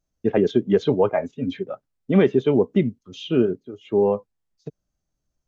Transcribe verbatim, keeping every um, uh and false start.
题材也是也是我感兴趣的，因为其实我并不是就是说